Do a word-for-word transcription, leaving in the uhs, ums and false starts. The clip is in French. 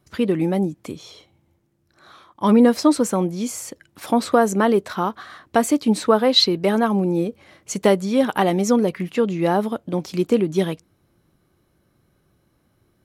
Prix de l'humanité. En mille neuf cent soixante-dix, Françoise Malétra passait une soirée chez Bernard Mounier, c'est-à-dire à la Maison de la Culture du Havre, dont il était le directeur.